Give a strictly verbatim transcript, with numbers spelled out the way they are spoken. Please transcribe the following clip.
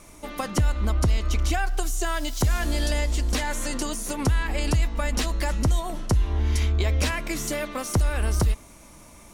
Упадет на плечи, к черту все, ничего не лечит. Я сойду с ума или пойду ко дну. Я, как и все, простой разве